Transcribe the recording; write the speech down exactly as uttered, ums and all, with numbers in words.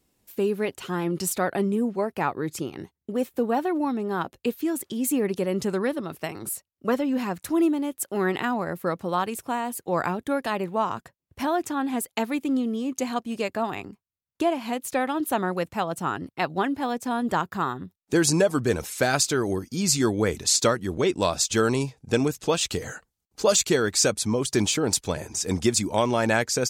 Favorite time to start a new workout routine. With the weather warming up, it feels easier to get into the rhythm of things. Whether you have twenty minutes or an hour for a Pilates class or outdoor guided walk, Peloton has everything you need to help you get going. Get a head start on summer with Peloton at one peloton dot com. There's never been a faster or easier way to start your weight loss journey than with PlushCare. PlushCare accepts most insurance plans and gives you online access